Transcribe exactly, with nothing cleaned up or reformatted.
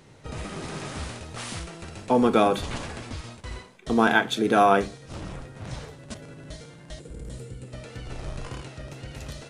Oh my god. I might actually die.